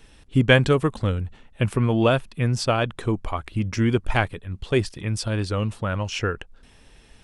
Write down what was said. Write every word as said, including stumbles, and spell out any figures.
He bent over Clune, and from the left inside coat pocket he drew the packet and placed it inside his own flannel shirt.